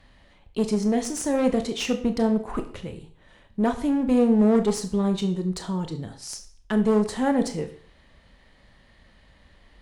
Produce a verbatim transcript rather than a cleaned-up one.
It is necessary that it should be done quickly, nothing being more disobliging than tardiness, and the alternative